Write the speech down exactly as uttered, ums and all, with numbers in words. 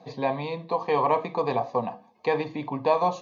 aislamiento geográfico de la zona, que ha dificultado